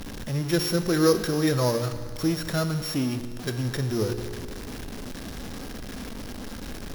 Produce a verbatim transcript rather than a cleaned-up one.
And he just simply wrote to Leonora, "Please come and see if you can do it."